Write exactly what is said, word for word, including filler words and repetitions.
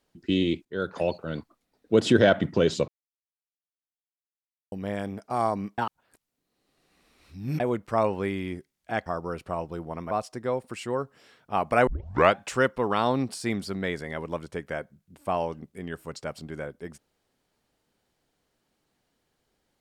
P, Eric Hulkran. What's your happy place? Up? Oh man, um, I would probably Egg Harbor is probably one of my spots to go for sure. Uh, but I that trip around seems amazing. I would love to take that, follow in your footsteps, and do that.